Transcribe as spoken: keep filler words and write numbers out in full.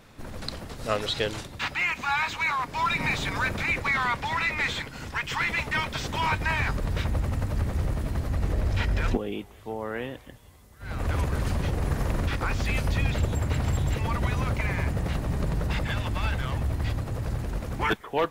No, I'm just kidding. Be advised, we are aborting mission. Repeat, we are aborting mission. Retrieving Delta Squad now. Wait for it. I see him too. What are we looking at? Hell if I know. The core